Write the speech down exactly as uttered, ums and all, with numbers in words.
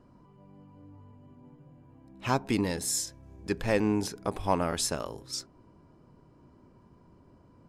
Happiness depends upon ourselves.